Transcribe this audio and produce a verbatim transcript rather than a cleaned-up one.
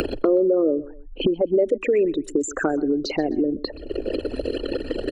Oh no, he had never dreamed of this kind of enchantment.